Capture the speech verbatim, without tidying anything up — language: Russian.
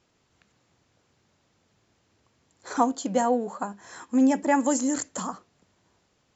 а у тебя ухо у меня прямо возле рта